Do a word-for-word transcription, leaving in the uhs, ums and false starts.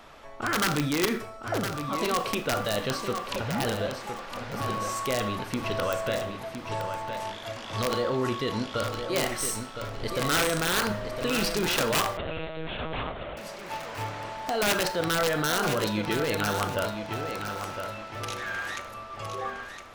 I remember you. I remember you. I think I'll keep that there just for the hell of it. It's gonna scare me in the future, though. I bet. In the future, though. I bet. Not that it already didn't, but yes. Mister Mario Man, please do show up. Hello, Mister Mario Man. What are you doing? I wonder. You doing? I wonder.